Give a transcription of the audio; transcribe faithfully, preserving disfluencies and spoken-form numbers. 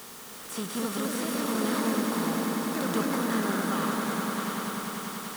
Cítím vrozeného lehonku, dokonalou váhu.